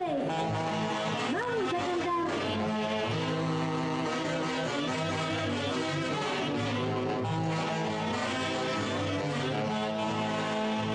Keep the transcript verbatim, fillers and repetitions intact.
Mari Jakarta.